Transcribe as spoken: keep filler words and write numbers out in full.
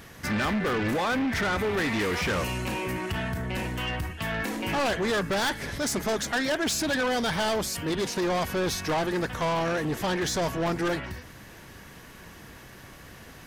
Number one travel radio show. All right, we are back. Listen, folks, are you ever sitting around the house, maybe it's the office, driving in the car, and you find yourself wondering,